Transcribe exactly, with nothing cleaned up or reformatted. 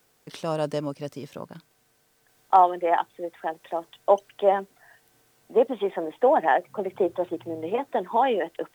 klara demokratifråga? Ja, men det är absolut självklart. Och eh, det är precis som det står här. Kollektivtrafikmyndigheten har ju ett upp